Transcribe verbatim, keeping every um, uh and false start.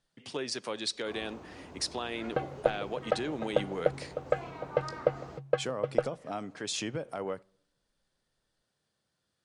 Please, if I just go down, explain uh, what you do and where you work. Sure, I'll kick off. I'm Chris Schubert. I work